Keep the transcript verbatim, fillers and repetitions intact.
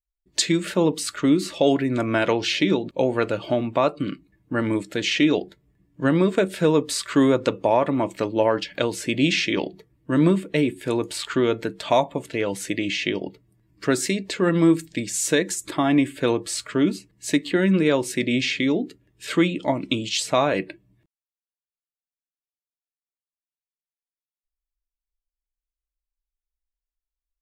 Two Phillips screws holding the metal shield over the home button. Remove the shield. Remove a Phillips screw at the bottom of the large L C D shield. Remove a Phillips screw at the top of the L C D shield. Proceed to remove the six tiny Phillips screws securing the L C D shield, three on each side.